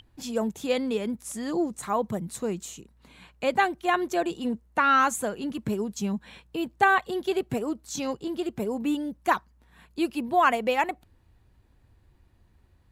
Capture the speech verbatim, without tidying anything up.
是用天然植物草本萃取，会当减少你用打扫引起皮肤痒，因为打引起你皮肤痒，引起你皮肤敏感，尤其抹咧袂安尼。